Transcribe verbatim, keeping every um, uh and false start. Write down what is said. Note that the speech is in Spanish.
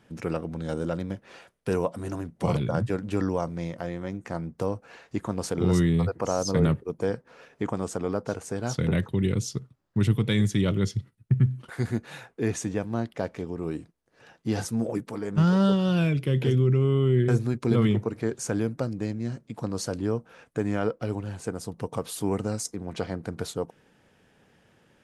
dentro de la comunidad del anime, pero a mí no me importa, Vale. yo, yo lo amé, a mí me encantó, y cuando salió la segunda Uy, temporada no lo suena, disfruté, y cuando salió la tercera, suena curioso. Mucho Tensei y algo así. eh, se llama Kakegurui, y es muy polémico. Ah, el Es, es Kakegurui. muy Lo polémico vi. porque salió en pandemia y cuando salió tenía al- algunas escenas un poco absurdas y mucha gente empezó